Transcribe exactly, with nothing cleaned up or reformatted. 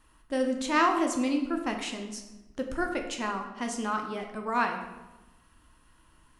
Though the Chow has many perfections, the perfect Chow has not yet arrived.